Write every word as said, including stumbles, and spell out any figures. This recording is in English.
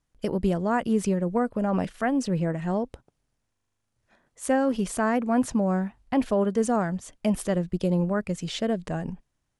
It will be a lot easier to work when all my friends are here to help." So he sighed once more and folded his arms instead of beginning work as he should have done.